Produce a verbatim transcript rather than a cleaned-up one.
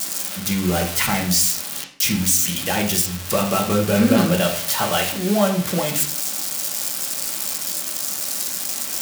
do like times two speed. I just bump, bump, bump, bump, bump it up to like one point